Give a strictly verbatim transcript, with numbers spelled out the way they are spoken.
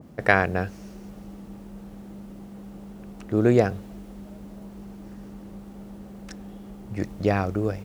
อาการนะรู้หรือยังหยุดยาวด้วย